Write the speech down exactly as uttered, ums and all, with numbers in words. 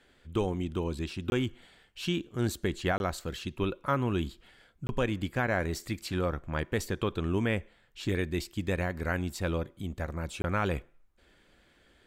două mii douăzeci și doi și, în special, la sfârșitul anului, după ridicarea restricțiilor mai peste tot în lume și redeschiderea granițelor internaționale.